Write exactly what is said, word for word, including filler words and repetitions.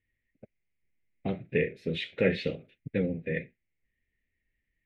あって、そう、しっかりしたレモンで、